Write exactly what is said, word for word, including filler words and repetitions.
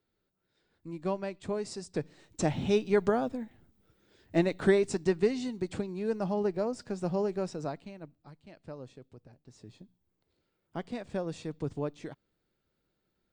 And you go make choices to, to hate your brother. And it creates a division between you and the Holy Ghost, because the Holy Ghost says, I can't, I can't fellowship with that decision. I can't fellowship with what you're...